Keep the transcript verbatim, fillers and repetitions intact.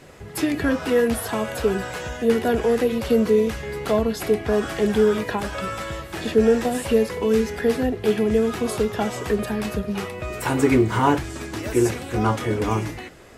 Second Corinthians twelve ten. You have done all that you can do. God will step in and do what you can't do. Just remember, He is always present and He will never forsake us in times of need. Tanzagin hard, feel like you can now carry on.